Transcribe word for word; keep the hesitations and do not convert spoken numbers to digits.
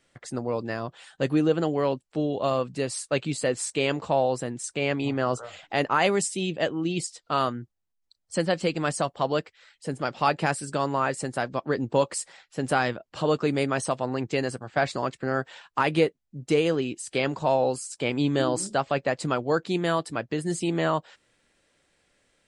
in the world now. Like we live in a world full of just, like you said, scam calls and scam emails. Oh, and I receive at least, um, since I've taken myself public, since my podcast has gone live, since I've written books, since I've publicly made myself on LinkedIn as a professional entrepreneur, I get daily scam calls, scam emails, mm-hmm. stuff like that to my work email, to my business email.